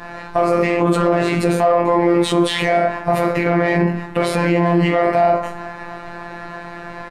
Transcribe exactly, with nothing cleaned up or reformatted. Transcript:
Els detinguts elegits estaven convençuts que, efectivament, restarien en llibertat.